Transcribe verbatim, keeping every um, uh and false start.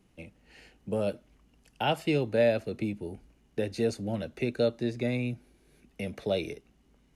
But I feel bad for people that just want to pick up this game and play it.